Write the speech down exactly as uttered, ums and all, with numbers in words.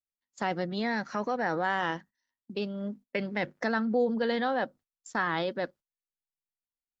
สายแบบเนี้ยเขาก็แบบว่าบินเป็นแบบกำลังบูมกันเลยเนาะแบบสายแบบ